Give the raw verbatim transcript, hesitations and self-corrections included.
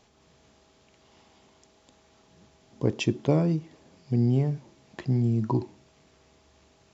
почитай мне книгу